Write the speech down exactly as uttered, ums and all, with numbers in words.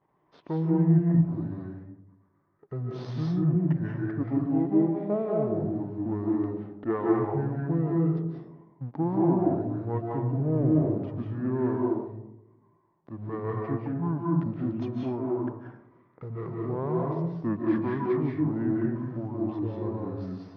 Starting and soon came to the little hall where down he went, burrowing like a mole to the earth. The magic root did its work, and at last the treasure lay before his eyes.